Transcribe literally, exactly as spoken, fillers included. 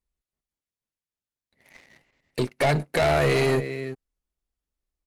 El canca es